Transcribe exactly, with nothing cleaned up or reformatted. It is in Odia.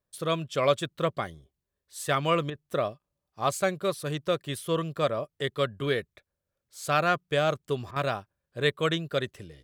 ଶ୍ରମ ଚଳଚ୍ଚିତ୍ର ପାଇଁ, ଶ୍ୟାମଳ ମିତ୍ର ଆଶାଙ୍କ ସହିତ କିଶୋର୍‌ଙ୍କର ଏକ ଡୁଏଟ୍ 'ସାରା ପ୍ୟାର୍ ତୁମ୍‌ହାରା' ରେକର୍ଡିଂ କରିଥିଲେ ।